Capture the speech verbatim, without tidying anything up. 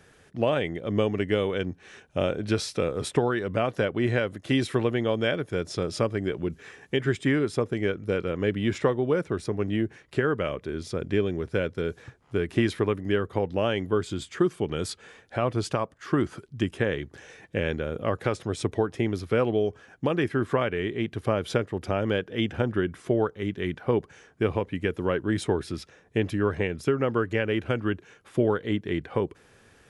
lying a moment ago, and uh, just uh, a story about that. We have Keys for Living on that, if that's uh, something that would interest you. It's something that, that uh, maybe you struggle with or someone you care about is uh, dealing with that. The The Keys for Living there are called Lying versus Truthfulness, How to Stop Truth Decay. And uh, our customer support team is available Monday through Friday, eight to five Central Time at eight hundred, four eight eight, HOPE. They'll help you get the right resources into your hands. Their number again, eight hundred, four eight eight, HOPE.